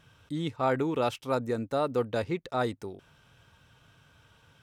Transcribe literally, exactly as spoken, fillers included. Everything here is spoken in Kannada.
ಈ ಹಾಡು ರಾಷ್ಟ್ರಾದ್ಯಂತ ದೊಡ್ಡ ಹಿಟ್ ಆಯಿತು.